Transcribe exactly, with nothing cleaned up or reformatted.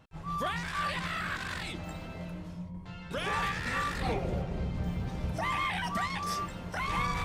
Freddy! Freddy! Freddy, bitch! Freddy!